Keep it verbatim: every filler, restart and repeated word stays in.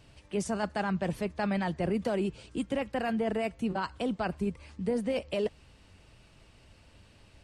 que s'adaptaran perfectament al territori i tractaran de reactivar el partit des del